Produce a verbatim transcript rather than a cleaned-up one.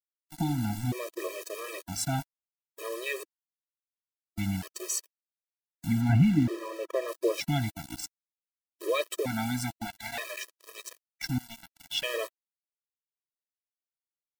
kama kilomita nane kwa saa na unyevu ni tisa. Jua hili linaonekana kuwa shwari kabisa. Watu wanaweza kuendelea na shughuli za uchumi na biashara